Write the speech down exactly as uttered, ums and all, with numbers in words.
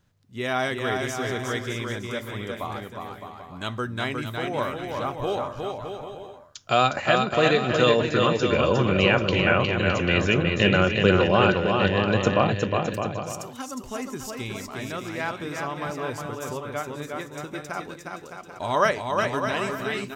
Yeah, I agree. Yeah, this I is agree. a great this game and definitely a buy. Number ninety-four, Japor. Uh, hadn't uh, played it until two months ago when the app came out, and it's amazing, and I've played it a lot, and it's a buy, it's a buy, it's a buy. Still haven't played this game. I know the app is on my list, but still haven't gotten it yet to the tablet. All right, all right, number ninety-three,